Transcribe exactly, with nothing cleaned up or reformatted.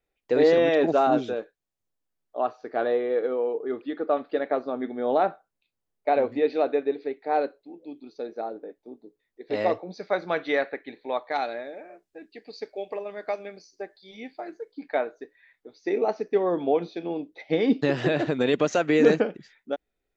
Então isso é, é muito confuso. Exato. Nossa, cara, eu, eu via que eu tava pequeno na casa de um amigo meu lá. Cara, eu vi a geladeira dele e falei, cara, tudo industrializado, velho, tudo. Eu falei, é. como você faz uma dieta aqui? Ele falou, ah, cara, é, é tipo, você compra lá no mercado mesmo isso daqui e faz aqui, cara. Você, eu sei lá se tem hormônio, se não tem. Não é nem pra saber, né? Não,